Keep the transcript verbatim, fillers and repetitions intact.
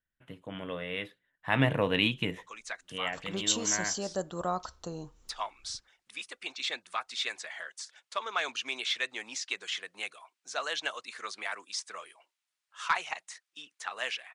como lo es James Rodríguez, que ha tenido Включи una... соседа, дурак ты. Toms. dwieście pięćdziesiąt dwa tysiące hertz. Tomy mają brzmienie średnio niskie do średniego, zależne od ich rozmiaru i stroju. Hi-hat i talerze